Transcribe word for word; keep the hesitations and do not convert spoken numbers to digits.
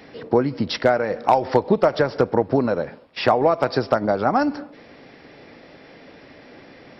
politici care au făcut această propunere și au luat acest angajament,